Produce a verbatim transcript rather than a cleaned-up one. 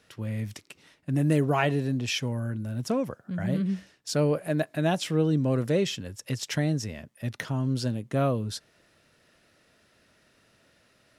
wave, and then they ride it into shore, and then it's over, mm-hmm. right? So, and and that's really motivation. It's it's transient. It comes and it goes.